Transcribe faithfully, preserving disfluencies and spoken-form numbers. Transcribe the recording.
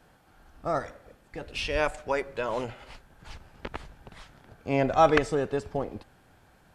All right, got the shaft wiped down. And obviously at this point